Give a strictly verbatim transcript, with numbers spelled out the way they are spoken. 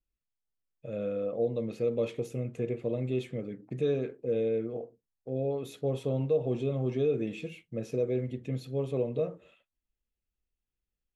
Ee, onda mesela başkasının teri falan geçmiyordu. Bir de e, o, o spor salonunda hocadan hocaya da değişir. Mesela benim gittiğim spor salonunda